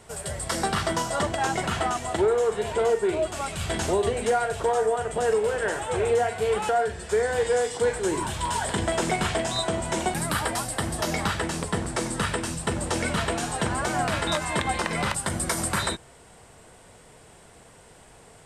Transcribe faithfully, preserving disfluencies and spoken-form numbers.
Will Jacoby will lead you out of court one to play the winner. We need that game started very, very quickly.